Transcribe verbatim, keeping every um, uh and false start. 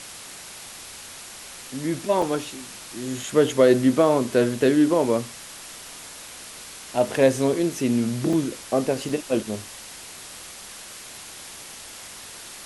Lupin, moi je, je sais pas, tu parlais de Lupin, t'as vu, t'as vu Lupin ou pas? Après la saison un, c'est une bouse intersidérale, quoi.